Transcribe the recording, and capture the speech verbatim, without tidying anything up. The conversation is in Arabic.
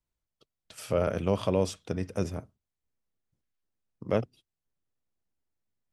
فاللي هو خلاص ابتديت ازهق. بس